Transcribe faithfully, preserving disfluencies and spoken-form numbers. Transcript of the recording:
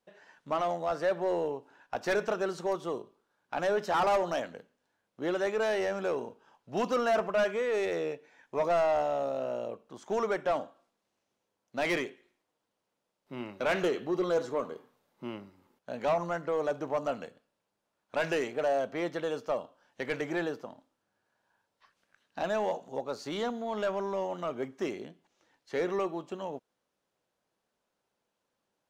మనం కాసేపు ఆ చరిత్ర తెలుసుకోవచ్చు అనేవి చాలా ఉన్నాయండి. వీళ్ళ దగ్గర ఏమీ లేవు. బూతులు నేర్పడానికి ఒక స్కూల్ పెట్టాం నగిరి, రండి బూతులు నేర్చుకోండి, గవర్నమెంట్ లబ్ధి పొందండి, రండి ఇక్కడ పిహెచ్డీలు ఇస్తాం, ఇక్కడ డిగ్రీలు ఇస్తాం అనే ఒక సీఎం లెవెల్లో ఉన్న వ్యక్తి చైర్లో కూర్చుని